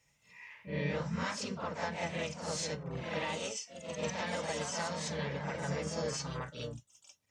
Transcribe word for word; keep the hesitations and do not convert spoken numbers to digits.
Los más importantes restos sepulcrales están localizados en el departamento de San Martín.